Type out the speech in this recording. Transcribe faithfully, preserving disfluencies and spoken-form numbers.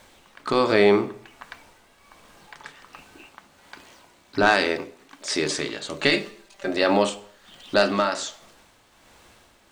קוראים להן si es ellas, ¿ok? Tendríamos las más